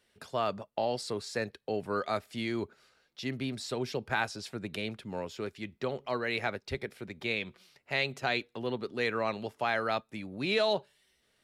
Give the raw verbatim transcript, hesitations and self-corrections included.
club also sent over a few Jim Beam social passes for the game tomorrow. So if you don't already have a ticket for the game, hang tight. A little bit later on, we'll fire up the wheel